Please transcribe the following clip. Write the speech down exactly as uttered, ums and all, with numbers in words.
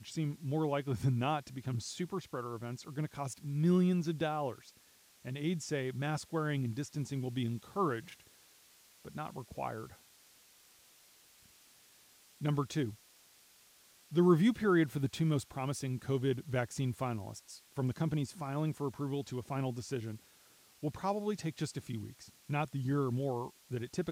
which seem more likely than not to become super spreader events, are going to cost millions of dollars. And aides say mask wearing and distancing will be encouraged, but not required. Number two, the review period for the two most promising COVID vaccine finalists, from the companies filing for approval to a final decision, will probably take just a few weeks, not the year or more that it typ-